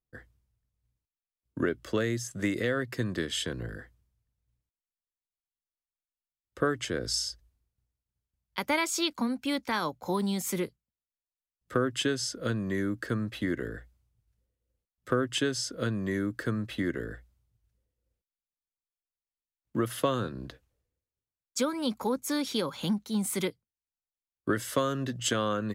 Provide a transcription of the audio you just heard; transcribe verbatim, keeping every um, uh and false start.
Replace the air conditioner. Purchase. 新しいコンピューターを購入する。Purchase a new computer. Purchase a new computer. Refund. ジョンに交通費を返金する。Refund John